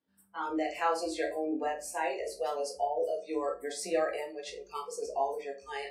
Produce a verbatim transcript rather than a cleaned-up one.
um, that houses your own website as well as all of your, your C R M, which encompasses all of your client